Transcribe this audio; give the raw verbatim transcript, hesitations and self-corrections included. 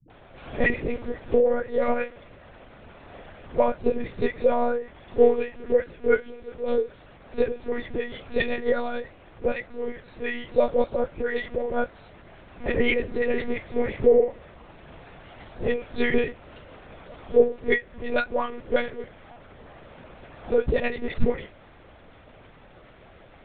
anything before it, yeah. one seventy-six, yeah. fourteen direct version of the close. seven twenty p, ten eighty, yeah. Black move, speed, like what's up, three eighty formats. And he gets ten eighty mix twenty-four. ten thirty. four fit, in that one, great move. So ten eighty mix twenty.